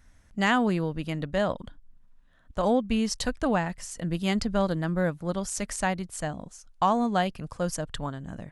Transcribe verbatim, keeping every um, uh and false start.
Now we will begin to build. The old bees took the wax and began to build a number of little six-sided cells, all alike and close up to one another.